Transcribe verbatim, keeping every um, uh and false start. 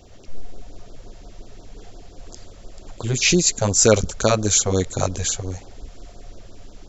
включить концерт кадышевой кадышевой